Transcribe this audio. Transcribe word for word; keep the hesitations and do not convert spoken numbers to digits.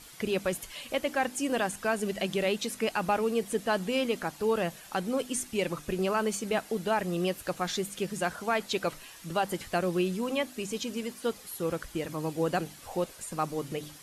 Крепость. Эта картина рассказывает о героической обороне цитадели, которая одной из первых приняла на себя удар немецко-фашистских захватчиков двадцать второго июня тысяча девятьсот сорок первого года. Вход свободный.